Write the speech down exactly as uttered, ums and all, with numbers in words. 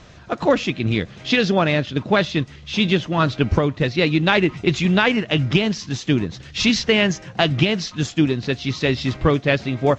Of course she can hear. She doesn't want to answer the question. She just wants to protest. Yeah, United. It's United against the students. She stands against the students that she says she's protesting for.